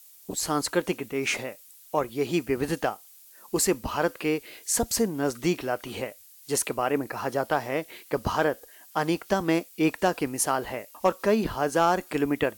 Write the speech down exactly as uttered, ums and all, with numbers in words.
वो सांस्कृतिक देश है और यही विविधता उसे भारत के सबसे नजदीक लाती है, जिसके बारे में कहा जाता है कि भारत अनेकता में एकता की मिसाल है और कई हजार किलोमीटर